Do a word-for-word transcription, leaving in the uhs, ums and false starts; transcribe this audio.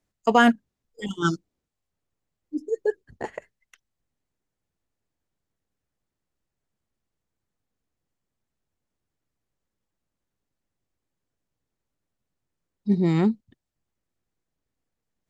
เพราะว่าอือหือ